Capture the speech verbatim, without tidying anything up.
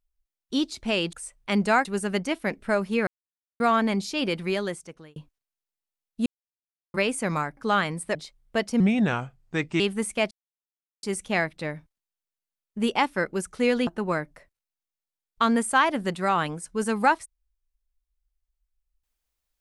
Each page and dart was of a different pro hero, drawn and shaded realistically. You eraser mark lines that, but to Mina, that gave the sketch's character. The effort was clearly the work. On the side of the drawings was a rough